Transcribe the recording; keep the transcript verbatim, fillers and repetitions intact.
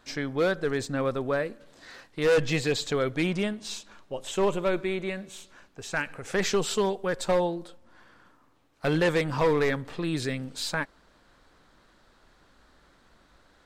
True word, there is no other way. He urges us to obedience. What sort of obedience? The sacrificial sort, we're told. A living, holy and pleasing sacrifice.